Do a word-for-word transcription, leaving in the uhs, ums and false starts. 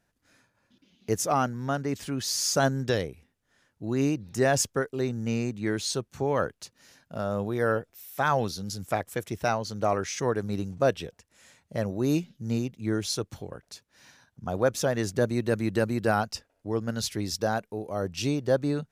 It's on Monday through Sunday. We desperately need your support. Uh, we are thousands, in fact, fifty thousand dollars short of meeting budget, and we need your support. My website is w w w dot world ministries dot org, w